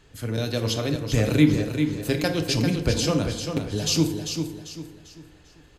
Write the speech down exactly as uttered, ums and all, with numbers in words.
Enfermedad, ya lo saben, terrible, terrible. Cerca de ocho mil personas la sufren.